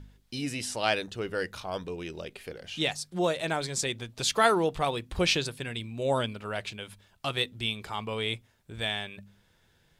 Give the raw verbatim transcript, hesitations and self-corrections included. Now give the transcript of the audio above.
easy slide into a very combo-y like finish. Yes. Well, and I was going to say that the scry rule probably pushes Affinity more in the direction of, of it being combo-y than